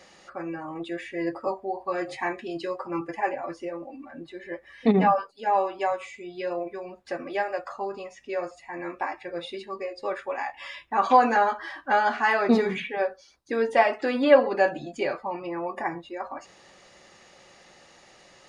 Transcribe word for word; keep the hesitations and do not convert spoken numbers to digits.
可能就是客户和产品就可能不太了解我们，就是要、嗯、要要去用用怎么样的 coding skills 才能把这个需求给做出来。然后呢，嗯，还有就是、嗯、就是在对业务的理解方面，我感觉好像